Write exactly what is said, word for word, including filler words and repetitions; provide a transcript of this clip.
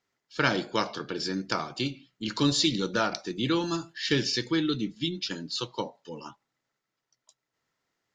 Fra i quattro presentati, il Consiglio d'Arte di Roma scelse quello di Vincenzo Coppola.